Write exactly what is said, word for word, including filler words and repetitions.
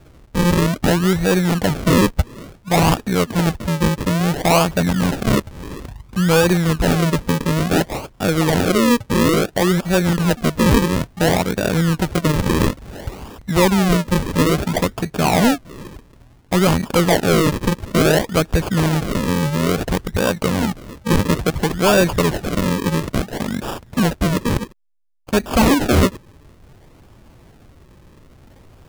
Um, are you holding on to hope that you're kind of convincing your heart and emotions, merging your brain into thinking about a reality, or are you holding on to hope that this is reality that we need to figure out? Where do you need to feel some hope to go? Again, overall support that this means in the type of bad going. This is the sort of way sort of thing. But someone says,